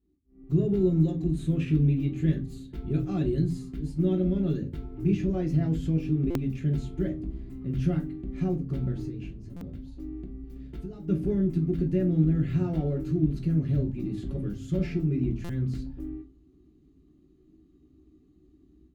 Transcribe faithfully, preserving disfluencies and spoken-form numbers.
Global and local social media trends. Your audience is not a monolith. Visualize how social media trends spread and track how the conversations evolves. Fill out the form to book a demo and learn how our tools can help you discover social media trends